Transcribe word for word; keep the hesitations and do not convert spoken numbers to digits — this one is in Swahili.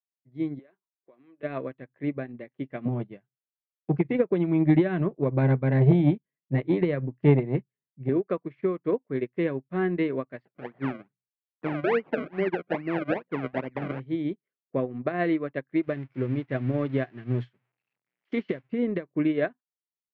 Jinja kwa muda wa takriban dakika moja. Ukifika kwenye mwingiliano wa barabara hii na ile ya Bukerere, geuka kushoto kuelekea upande wa kaskazini. Ondosha moja kwa moja kwenye barabara hii kwa umbali wa takriban kilomita moja na nusu. Kisha pinda kulia